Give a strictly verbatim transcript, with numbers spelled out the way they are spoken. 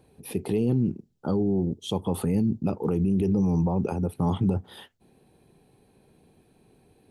فكريا او ثقافيا لا قريبين جدا من بعض، اهدافنا واحده.